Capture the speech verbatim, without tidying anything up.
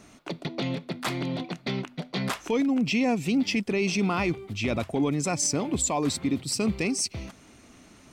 Foi num dia vinte e três de maio, dia da colonização do solo espírito-santense,